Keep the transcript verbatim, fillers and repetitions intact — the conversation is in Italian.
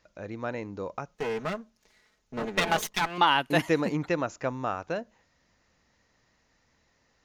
rimanendo a tema, non in tema scammate. In tema, in tema scammate.